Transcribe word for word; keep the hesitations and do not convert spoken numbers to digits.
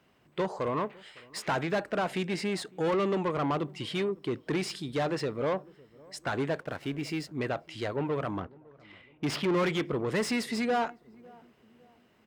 το χρόνο στα δίδακτρα φοιτησης όλων των προγραμμάτων πτυχίου και τρεις χιλιάδες ευρώ στα δίδακτρα φοιτησης μεταπτυχιακών προγραμμάτων. Ισχύουν όροι και προποθέσεις φυσικά.